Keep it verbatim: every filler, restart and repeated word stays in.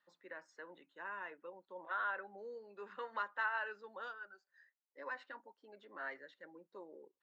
conspiração de que ai, vão tomar o mundo, vão matar os humanos. Eu acho que é um pouquinho demais, acho que é muito